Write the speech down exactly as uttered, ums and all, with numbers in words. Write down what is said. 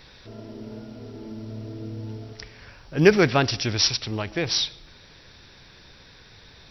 Another advantage of a system like this